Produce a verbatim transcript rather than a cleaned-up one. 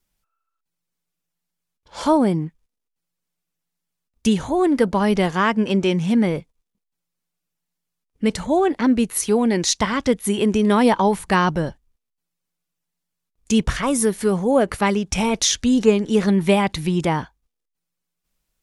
Hohen. Die hohen Gebäude ragen in den Himmel. Mit hohen Ambitionen startet sie in die neue Aufgabe. Die Preise für hohe Qualität spiegeln ihren Wert wider.